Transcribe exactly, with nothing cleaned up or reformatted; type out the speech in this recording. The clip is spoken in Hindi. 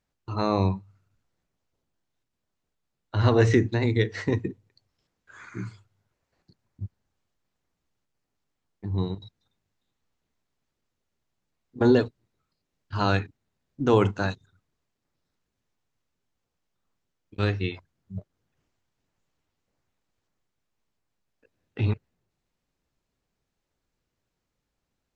हाँ हाँ, बस इतना ही है। हम्म। मतलब हाँ, दौड़ता है। वही।